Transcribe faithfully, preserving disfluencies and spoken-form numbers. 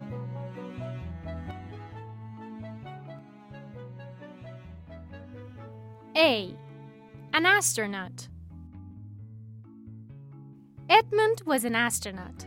A. An astronaut. Edmund was an astronaut.